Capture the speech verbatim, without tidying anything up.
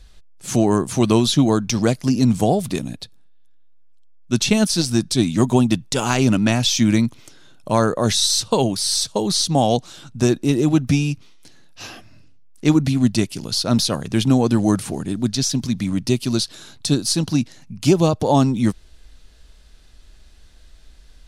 for, for those who are directly involved in it. The chances that uh, you're going to die in a mass shooting are are so, so small that it, it would be it would be ridiculous. I'm sorry, there's no other word for it. It would just simply be ridiculous to simply give up on your